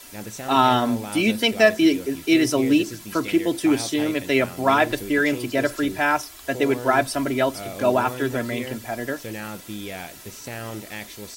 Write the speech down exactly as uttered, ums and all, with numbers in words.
Now, the sound um, do you think that the, it is a leap for people to assume if they have bribed Ethereum to get a free pass, that they would bribe somebody else to go after their main competitor? So now the uh, the sound actual